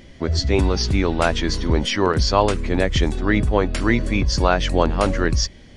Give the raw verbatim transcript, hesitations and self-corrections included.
with stainless steel latches to ensure a solid connection. three point three feet slash one hundred